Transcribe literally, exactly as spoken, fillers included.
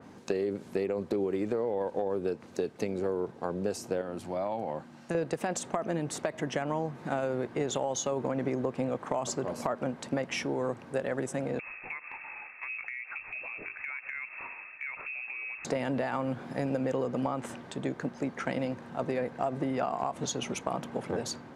they they don't do it either, or, or that, that things are, are missed there as well? Or the Defense Department Inspector General uh, is also going to be looking across the across department to make sure that everything is stand down in the middle of the month to do complete training of the, of the uh, officers responsible for this.